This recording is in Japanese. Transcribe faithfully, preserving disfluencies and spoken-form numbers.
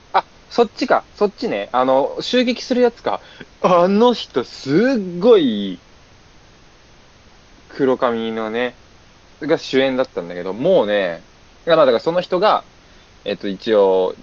あ、そっちか、そっちね。あの、襲撃するやつか。あの人、すっごい、黒髪のね、が主演だったんだけど、もうね、だからその人が、えっと、一応、